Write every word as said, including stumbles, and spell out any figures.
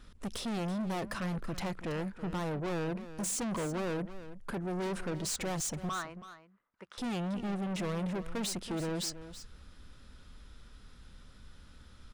The king, that kind protector, who by a word, a single word, could relieve her distress of mind, the king even joined her persecutors,